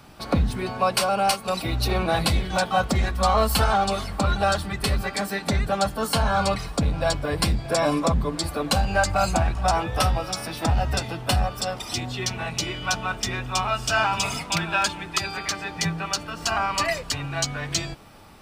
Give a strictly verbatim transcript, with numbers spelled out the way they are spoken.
Nincs mit magyaráznom, kicsim nehéz, mert már tiltva a számot. Hogy láss, mit érzek, ezért írtam ezt a számot. Mindent elhittem, akkor biztos benned van, megbántam az összes eltöltött percet. Kicsim nehéz, mert már tiltva a számot. Hogy láss, mit érzek, ezért írtam ezt a számot. Mindent elhittem.